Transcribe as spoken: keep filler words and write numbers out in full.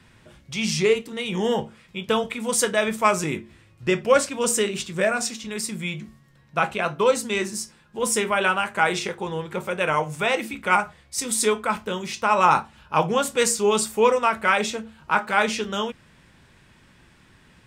De jeito nenhum. Então o que você deve fazer? Depois que você estiver assistindo esse vídeo, daqui a dois meses, você vai lá na Caixa Econômica Federal verificar se o seu cartão está lá. Algumas pessoas foram na Caixa, a Caixa não